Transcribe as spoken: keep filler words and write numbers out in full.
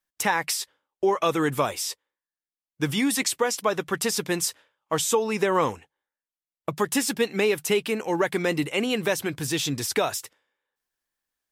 tax, or other advice. The views expressed by the participants are solely their own. A participant may have taken or recommended any investment position discussed,